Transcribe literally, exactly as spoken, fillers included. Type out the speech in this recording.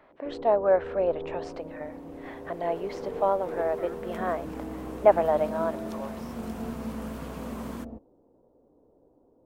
First I were afraid of trusting her, and I used to follow her a bit behind, never letting on, of course.